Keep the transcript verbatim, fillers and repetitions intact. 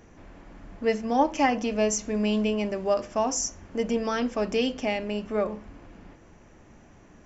With more caregivers remaining in the workforce the demand for day care may grow